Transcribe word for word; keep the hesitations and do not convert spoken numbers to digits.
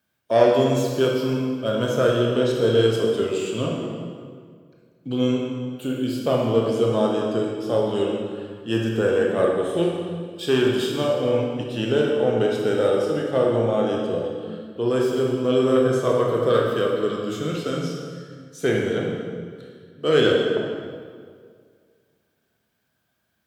aldığınız fiyatın, yani mesela yirmi beş T L'ye satıyoruz şunu. Bunun İstanbul'a bize maliyeti sallıyorum yedi T L kargosu. Şehir dışına on iki ile on beş T L arası bir kargo maliyeti var. Dolayısıyla bunları da hesaba katarak fiyatları düşünürseniz sevinirim. Böyle.